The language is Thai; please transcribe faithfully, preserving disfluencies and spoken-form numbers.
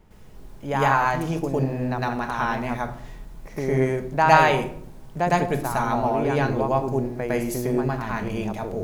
ยาที่คุณนำมาทานเนี่ยครับคือได้ได้ปรึกษาหมอหรือยังหรือว่าคุณไปซื้อมาทานเองครับผม